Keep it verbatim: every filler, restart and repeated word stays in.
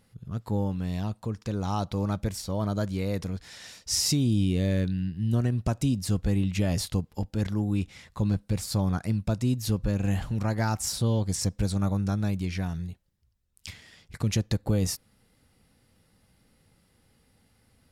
Ma come? Ha accoltellato una persona da dietro? Sì, ehm, non empatizzo per il gesto o per lui come persona, empatizzo per un ragazzo che si è preso una condanna di dieci anni. Il concetto è questo.